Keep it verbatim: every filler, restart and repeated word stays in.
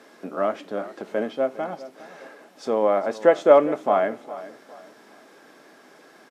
didn't rush to, to finish that fast. So uh, I stretched out into five.